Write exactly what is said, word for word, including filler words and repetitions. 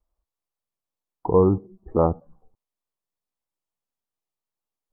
Golfplatz